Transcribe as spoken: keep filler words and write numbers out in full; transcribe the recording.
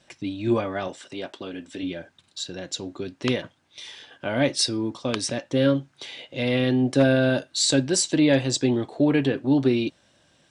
the U R L for the uploaded video. So that's all good there. Alright, so we'll close that down. And uh, so this video has been recorded. It will be